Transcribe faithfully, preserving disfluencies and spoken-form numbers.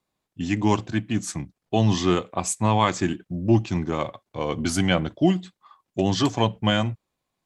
Егор Трепицын, он же основатель букинга «Безымянный культ», он же фронтмен